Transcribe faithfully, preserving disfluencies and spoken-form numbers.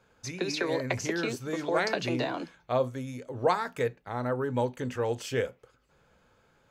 Booster will and execute the before touching down of the rocket on a remote-controlled ship.